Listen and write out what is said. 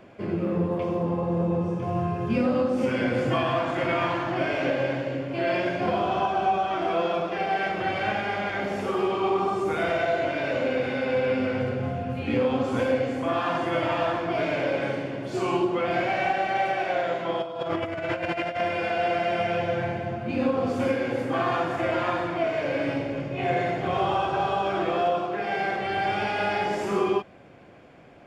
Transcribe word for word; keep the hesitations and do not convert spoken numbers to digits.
Dios es más grande que todo lo que me sucede. Dios es más grande, supremo Rey. Dios es más grande que todo lo que me sucede.